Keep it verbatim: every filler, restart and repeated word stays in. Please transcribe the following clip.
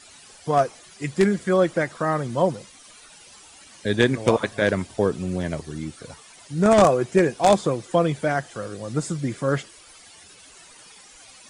but it didn't feel like that crowning moment. It didn't feel like that important win over Yuka. No, it didn't. Also, funny fact for everyone, this is the first